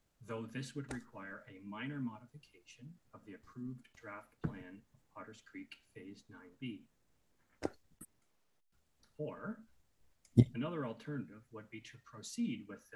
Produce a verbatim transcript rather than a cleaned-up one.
though this would require a minor modification of the approved draft plan of Potters Creek Phase nine B. Or another alternative would be to proceed with